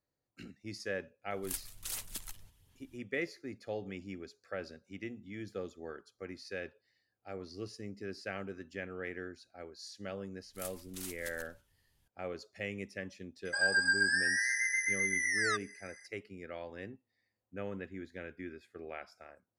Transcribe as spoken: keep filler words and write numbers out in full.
he said, I was, he, he basically told me he was present. He didn't use those words, but he said, I was listening to the sound of the generators. I was smelling the smells in the air. I was paying attention to all the movements. You know, he was really kind of taking it all in, knowing that he was going to do this for the last time.